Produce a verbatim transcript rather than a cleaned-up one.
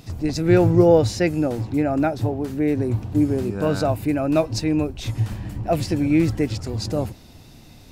It's a real raw signal, you know, and that's what we really, we really yeah. buzz off, you know, not too much. Obviously we use digital stuff.